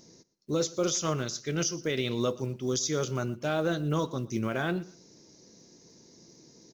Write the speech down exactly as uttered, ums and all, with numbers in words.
Les persones que no superin la puntuació esmentada no continuaran